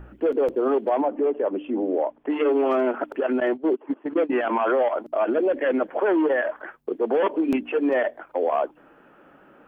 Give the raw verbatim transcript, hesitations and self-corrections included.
တော်တော်ကျွန်တော်တို့ဘာမှပြောချင်မရှိဘူးပေါ့တရားဝင်ပြန်နိုင်ဖို့စီစဉ်နေရမှာတော့လက်နက်ကိုင်နှစ်ဖွဲ့ရဲ့သဘောတူညီချက်နဲ့ဟို